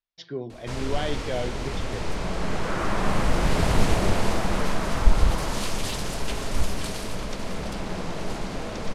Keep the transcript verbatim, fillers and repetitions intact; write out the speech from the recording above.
school and away go Michigan.